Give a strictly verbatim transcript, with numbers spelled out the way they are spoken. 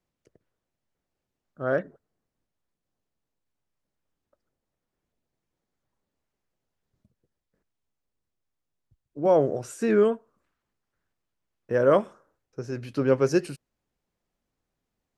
Ouais. Waouh, en C E un. Et alors? Ça s'est plutôt bien passé? Tu...